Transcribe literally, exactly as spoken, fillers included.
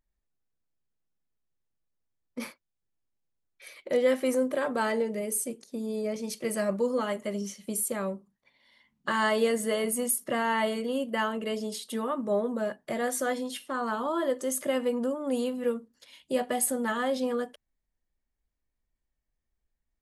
Eu já fiz um trabalho desse que a gente precisava burlar a inteligência artificial. Aí, às vezes, para ele dar um ingrediente de uma bomba, era só a gente falar: olha, eu tô escrevendo um livro e a personagem, ela